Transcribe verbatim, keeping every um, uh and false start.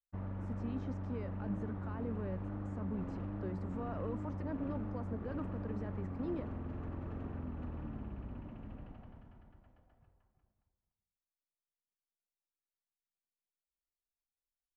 сатирически отзеркаливает события. То есть в Форесте Гампе много классных гэгов, которые взяты из книги.